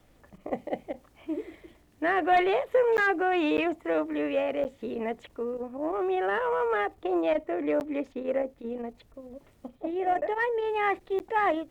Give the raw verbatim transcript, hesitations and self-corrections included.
Na golesu, na goju люблю Росиночку, умила матки нету, люблю сиротиночку. Сирота меня скитает,